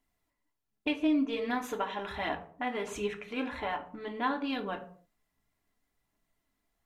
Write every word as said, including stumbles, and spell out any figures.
I tin d-innan ṣṣbeḥ lxir, ad as-yefk di lxir, mennaɣ ad yagi.